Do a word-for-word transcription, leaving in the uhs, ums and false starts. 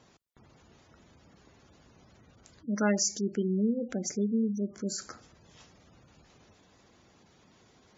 Уральские пельмени, последний выпуск.